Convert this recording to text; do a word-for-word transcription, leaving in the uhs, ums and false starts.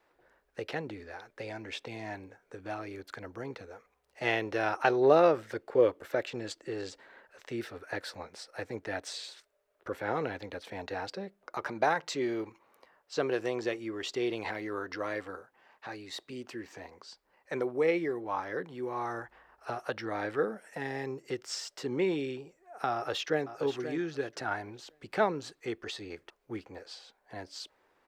they can do that. They understand the value it's going to bring to them. And uh, I love the quote, perfectionist is a thief of excellence. I think that's profound, and I think that's fantastic. I'll come back to some of the things that you were stating, how you're a driver, how you speed through things. And the way you're wired, you are uh, a driver, and it's, to me, uh, a strength uh, a overused strength. at times becomes a perceived weakness. And it's